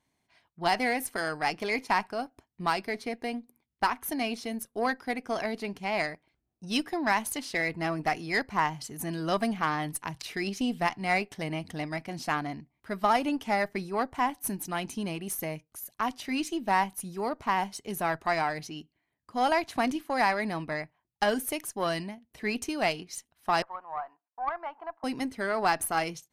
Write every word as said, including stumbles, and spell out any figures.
Whether it's for a regular checkup, microchipping, vaccinations, or critical urgent care, you can rest assured knowing that your pet is in loving hands at Treaty Veterinary Clinic Limerick and Shannon, providing care for your pet since nineteen eighty-six. At Treaty Vets, your pet is our priority. Call our twenty-four hour number oh six one, three two eight, five one one or make an appointment through our website